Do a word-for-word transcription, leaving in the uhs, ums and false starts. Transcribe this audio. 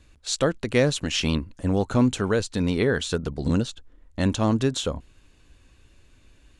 "Start the gas machine, and we'll come to rest in the air," said the balloonist, and Tom did so.